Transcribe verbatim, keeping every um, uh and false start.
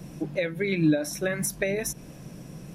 every Luslin space